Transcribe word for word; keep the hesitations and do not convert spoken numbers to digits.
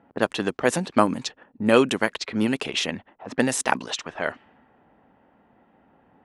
but up to the present moment, no direct communication has been established with her.